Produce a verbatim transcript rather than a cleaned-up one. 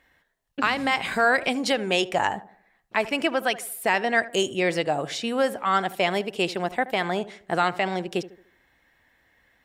I met her in Jamaica. I think it was like seven or eight years ago. She was on a family vacation with her family. I was on a family vacation.